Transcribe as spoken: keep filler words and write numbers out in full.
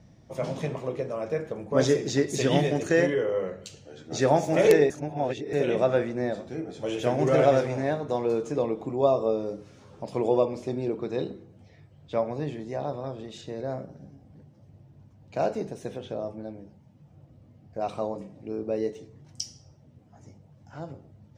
On faire rentrer une marloquette dans la tête, comme quoi. J'ai rencontré. Plus, euh... J'ai rencontré, rencontré le Rav Aviner. J'ai rencontré le Rav Aviner dans le, tu sais, dans le couloir euh, entre le Rova Muslimi et le Kotel. J'ai rencontré, je lui ai dit, ah, Rav, j'ai chié là. קראתי את הספר של הרב מלמד, האחרון, לבעייתי. אמרתי, אבא,